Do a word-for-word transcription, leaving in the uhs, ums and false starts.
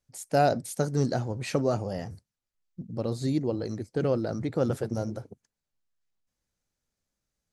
بتست... بتستخدم القهوة، بيشربوا قهوة يعني. برازيل ولا انجلترا ولا امريكا ولا فنلندا؟